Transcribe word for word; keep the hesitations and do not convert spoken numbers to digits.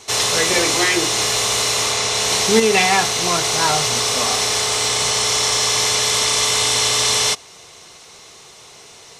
We're going to grind three and a half more thousandths off.